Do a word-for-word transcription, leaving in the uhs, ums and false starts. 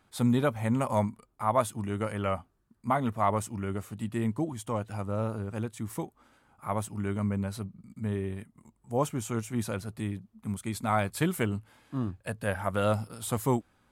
som netop handler om arbejdsulykker eller mangel på arbejdsulykker, fordi det er en god historie, der har været øh, relativt få arbejdsulykker, men altså med vores research viser altså, det, det måske snarere er et tilfælde, mm. at der har været så få.